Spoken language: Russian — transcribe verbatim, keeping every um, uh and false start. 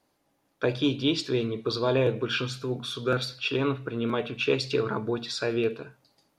Такие действия не позволяют большинству государств-членов принимать участие в работе Совета.